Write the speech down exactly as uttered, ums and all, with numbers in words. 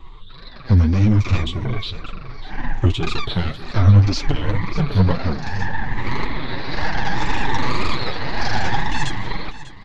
In the name of happiness, which is a path out of despair and from a hurt.